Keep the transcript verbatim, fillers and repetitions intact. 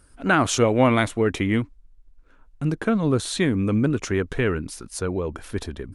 Now, sir, one last word to you." And the colonel assumed the military appearance that so well befitted him.